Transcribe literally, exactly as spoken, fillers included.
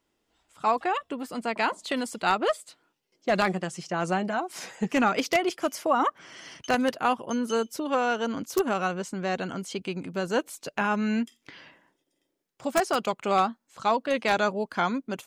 Frauke, du bist unser Gast. Schön, dass du da bist. Ja, danke, dass ich da sein darf. Genau, ich stelle dich kurz vor, damit auch unsere Zuhörerinnen und Zuhörer wissen, wer denn uns hier gegenüber sitzt. Ähm, Professor Doktor Frauke Gerda Rohkamp mit